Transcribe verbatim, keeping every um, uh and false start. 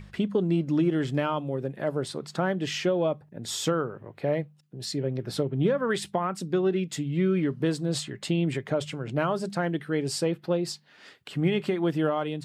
People need leaders now more than ever, so it's time to show up and serve, okay? Let me see if I can get this open. You have a responsibility to you, your business, your teams, your customers. Now is the time to create a safe place, communicate with your audience,